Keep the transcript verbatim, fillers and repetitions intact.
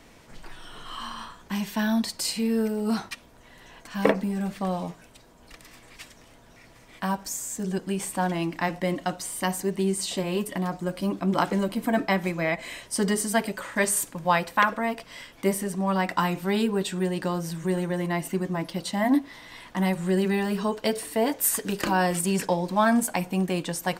I found two. How beautiful. Absolutely stunning. I've been obsessed with these shades and I've looking I've been looking for them everywhere. So this is like a crisp white fabric. This is more like ivory, which really goes really really nicely with my kitchen, and I really really hope it fits, because these old ones, I think they just like